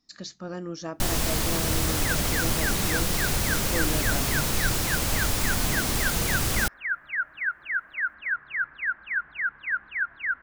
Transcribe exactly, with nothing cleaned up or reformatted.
que es poden usar per aprendre l'alimentació.